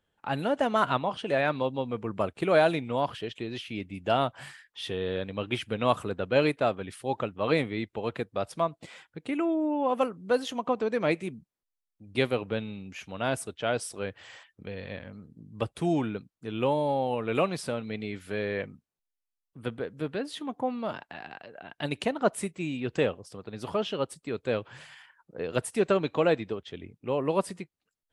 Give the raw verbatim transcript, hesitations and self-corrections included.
אני לא יודע מה, המוח שלי היה מאוד מאוד מבולבל, כאילו היה לי נוח שיש לי איזושהי ידידה שאני מרגיש בנוח לדבר איתה ולפרוק על דברים, והיא פורקת בעצמה, וכאילו, אבל באיזשהו מקום, אתם יודעים, הייתי גבר בן שמונה עשרה תשע עשרה, בטול, ללא, ללא ניסיון מיני, ו... ובאיזשהו מקום, אני כן רציתי יותר, זאת אומרת, אני זוכר שרציתי יותר, רציתי יותר מכל הידידות שלי, לא, לא רציתי